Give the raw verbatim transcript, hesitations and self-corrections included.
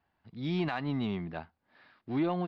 이난이님입니다. 우영우